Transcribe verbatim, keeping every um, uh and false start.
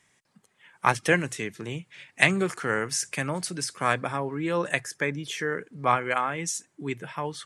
Alternatively, angle curves can also describe how real expenditure varies with households.